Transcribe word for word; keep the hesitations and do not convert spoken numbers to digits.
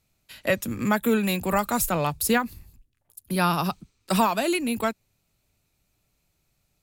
Että mä kyllä niin kuin rakastan lapsia ja ha- haaveilin niin kuin, että